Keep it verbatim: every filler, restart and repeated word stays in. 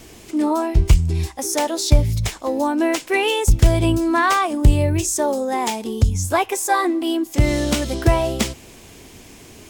Nor a subtle shift, a warmer breeze, putting my weary soul at ease, like a sunbeam through the gray.